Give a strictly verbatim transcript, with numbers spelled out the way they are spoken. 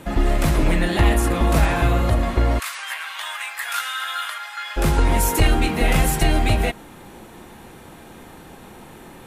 When the lights go out and the morning comes, you'll still be there, still be there.